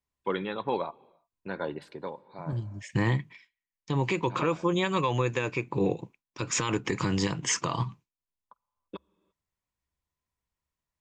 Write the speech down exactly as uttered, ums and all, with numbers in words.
フォルニアの方が長いですけど、はい。そうなんですね。でも結構カリフォルニアの方が思い出は結構たくさんあるっていう感じなんですか？